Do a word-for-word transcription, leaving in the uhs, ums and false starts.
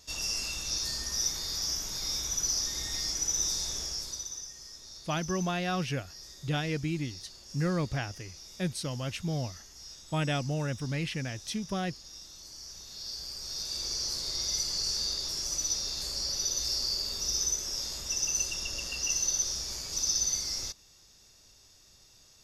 Fibromyalgia, diabetes, neuropathy, and so much more. Find out more information at two five